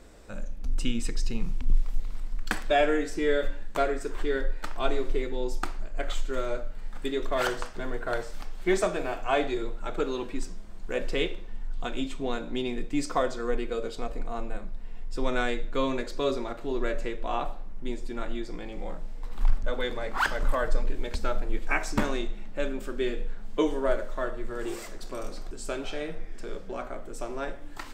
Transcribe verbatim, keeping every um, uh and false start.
uh, T sixteen. Batteries here, batteries up here, audio cables, extra video cards, memory cards. Here's something that I do. I put a little piece of red tape on each one, meaning that these cards are ready to go, there's nothing on them. So when I go and expose them, I pull the red tape off, it means do not use them anymore. That way my, my cards don't get mixed up and you accidentally, heaven forbid, overwrite a card you've already exposed. The sunshade to block out the sunlight.